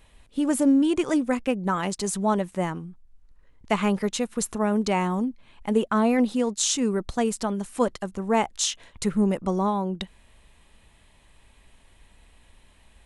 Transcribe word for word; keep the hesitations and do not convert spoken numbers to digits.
He was immediately recognized as one of them. The handkerchief was thrown down, and the iron-heeled shoe replaced on the foot of the wretch to whom it belonged.